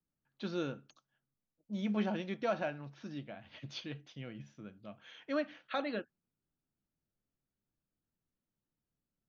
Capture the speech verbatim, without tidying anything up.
就是你一不小心就掉下来那种刺激感，其实挺有意思的，你知道？因为它那个